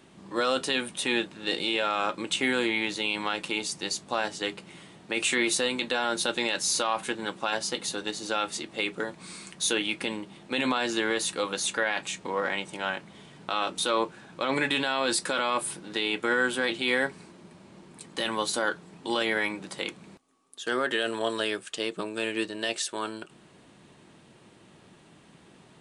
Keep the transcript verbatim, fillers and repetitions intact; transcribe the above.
relative to the uh, material you're using, in my case this plastic, make sure you're setting it down on something that's softer than the plastic. So this is obviously paper, so you can minimize the risk of a scratch or anything on it. Uh, so what I'm going to do now is cut off the burrs right here, then we'll start layering the tape. So I've already done one layer of tape. I'm going to do the next one.